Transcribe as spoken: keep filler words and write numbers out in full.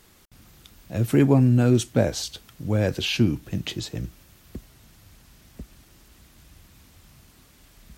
Everyone knows best where the shoe pinches him.